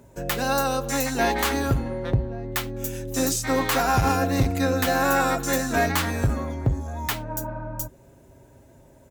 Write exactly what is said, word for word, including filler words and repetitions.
Love me like you. There's nobody can love me like you.